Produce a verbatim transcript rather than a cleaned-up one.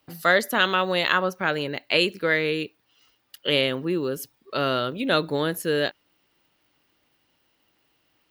First time I went, I was probably in the eighth grade, and we was, uh, you know, going to